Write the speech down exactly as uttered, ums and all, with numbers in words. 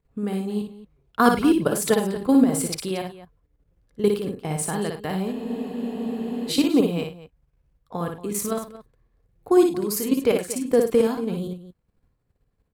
میں نے ابھی بس ڈرائیور کو میسج کیا لیکن ایسا لگتا ہے شم میں ہے اور اس وقت کوئی دوسری ٹیکسی دستیاب نہیں۔